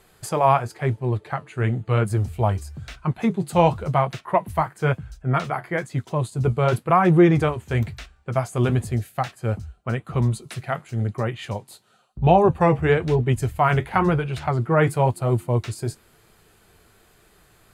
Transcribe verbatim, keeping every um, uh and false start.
S L R is capable of capturing birds in flight, and people talk about the crop factor and that that gets you close to the birds, but I really don't think that that's the limiting factor when it comes to capturing the great shots. More appropriate will be to find a camera that just has a great autofocus system